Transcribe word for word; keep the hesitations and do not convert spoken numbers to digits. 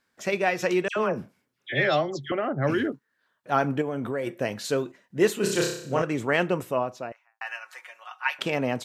Hey guys, how you doing? Hey Alan, what's going on? How are you? I'm doing great, thanks. So this was just one of these random thoughts I had, and I'm thinking, well, I can't answer